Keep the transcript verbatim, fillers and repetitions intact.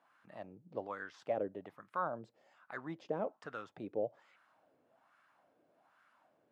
and the lawyers scattered to different firms, I reached out to those people